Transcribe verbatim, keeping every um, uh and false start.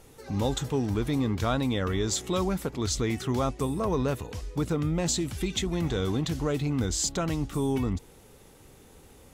Multiple living and dining areas flow effortlessly throughout the lower level, with a massive feature window integrating the stunning pool and